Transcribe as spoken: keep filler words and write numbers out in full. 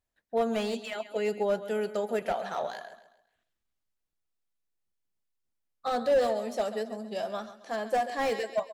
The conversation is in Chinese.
我每一年回国就是都会找他玩。嗯，对的，我们小学同学嘛，他在他也在广